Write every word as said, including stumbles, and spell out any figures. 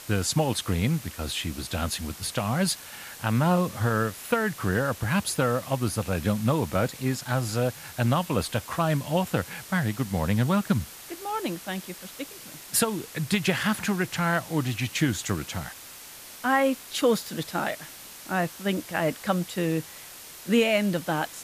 the small screen because she was Dancing with the Stars. And now her third career, or perhaps there are others that I don't know about, is as a, a novelist, a crime author. Mary, good morning and welcome. Good morning. Thank you for speaking to me. So, did you have to retire or did you choose to retire? I chose to retire. I think I had come to the end of that